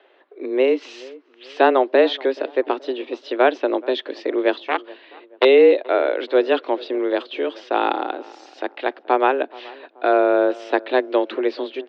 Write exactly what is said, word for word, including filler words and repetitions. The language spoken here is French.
Mais ça n'empêche que ça fait partie du festival, ça n'empêche que c'est l'ouverture. Et euh, je dois dire qu'en film l'ouverture, ça, ça claque pas mal. Euh, ça claque dans tous les sens du